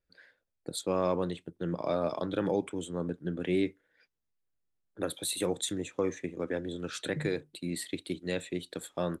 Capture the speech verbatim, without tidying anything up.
Das war aber nicht mit 'nem, äh, anderen Auto, sondern mit 'nem Reh. Und das passiert ja auch ziemlich häufig, weil wir haben hier so 'ne Strecke, die ist richtig nervig. Da fahren